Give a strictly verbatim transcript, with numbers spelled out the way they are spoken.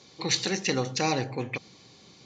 Costretti a lottare contro